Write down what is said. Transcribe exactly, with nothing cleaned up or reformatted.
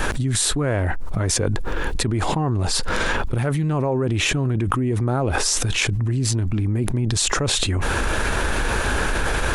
"You swear," I said, "to be harmless, but have you not already shown a degree of malice that should reasonably make me distrust you?"